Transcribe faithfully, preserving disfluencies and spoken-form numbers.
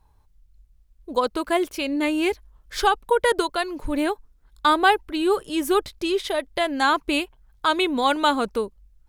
গতকাল চেন্নাইয়ের সবকটা দোকান ঘুরেও আমার প্রিয় ইজোড টি শার্টটা না পেয়ে আমি মর্মাহত।